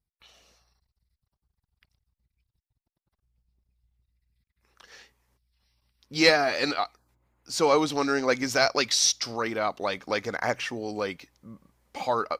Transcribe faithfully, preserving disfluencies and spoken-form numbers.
Yeah, and uh, so I was wondering, like, is that like straight up like like an actual like part